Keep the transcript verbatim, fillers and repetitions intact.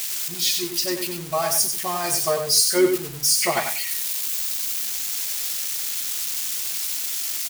initially taken by surprise by the scope of the strike.